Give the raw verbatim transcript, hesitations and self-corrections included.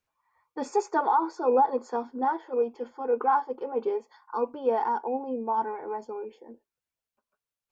The system also lent itself naturally to photographic images, albeit at only moderate resolution.